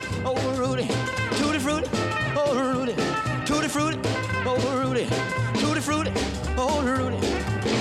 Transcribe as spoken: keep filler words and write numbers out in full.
oh Rudy, tutti frutti, oh Rudy, tutti frutti, oh Rudy, tutti frutti, oh Rudy.